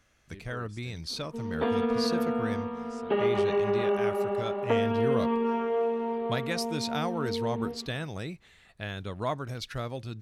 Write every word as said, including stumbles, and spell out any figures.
the Caribbean, South America, the Pacific Rim, Asia, India, Africa, and Europe. My guest this hour is Robert Stanley, and uh, Robert has traveled to